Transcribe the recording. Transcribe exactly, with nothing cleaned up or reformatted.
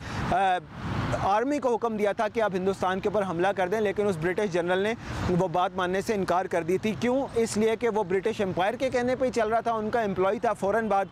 Army को हुक्म दिया था कि आप हिंदुस्तान के ऊपर हमला कर दें, लेकिन उस ब्रिटिश जनरल ने वो बात मानने से इनकार कर दी थी। क्यों? इसलिए कि वो ब्रिटिश एम्पायर के कहने पे ही चल रहा था, उनका एम्प्लॉय था। फ़ौरन बाद